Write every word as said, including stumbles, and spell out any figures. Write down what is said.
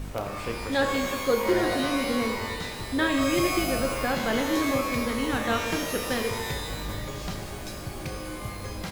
నాకు ఇంక కొద్ది రోజులే మిగిలింది. నా ఇమ్యూనిటీ వ్యవస్థ బలహీనమవుతుందని ఆ డాక్టర్ చెప్పారు.